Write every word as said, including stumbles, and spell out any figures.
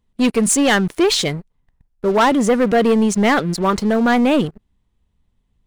You can see I'm fishing, but why does everybody in these mountains want to know my name?